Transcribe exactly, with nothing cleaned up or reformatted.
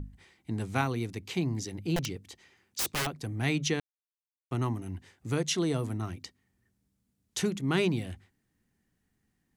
in the Valley of the Kings in Egypt sparked a major phenomenon virtually overnight. Toot mania